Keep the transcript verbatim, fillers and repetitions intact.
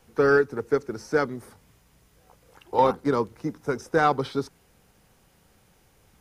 third to the fifth to the seventh, or, you know, keep to establish this